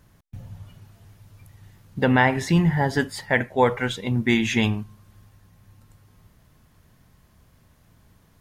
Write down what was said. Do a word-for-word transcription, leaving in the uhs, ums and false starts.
The magazine has its headquarters in Beijing.